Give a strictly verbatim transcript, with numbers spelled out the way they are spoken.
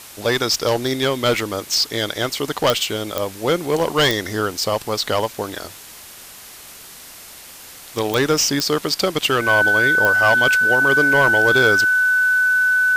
latest El Nino measurements and answer the question of when will it rain here in Southwest California. The latest sea surface temperature anomaly, or how much warmer than normal it is